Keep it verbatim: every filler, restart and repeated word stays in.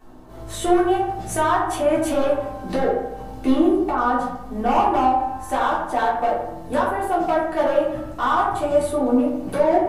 शून्य सात छः छः दो तीन पाँच नौ नौ सात चार पर या फिर संपर्क करें आठ छः शून्य दो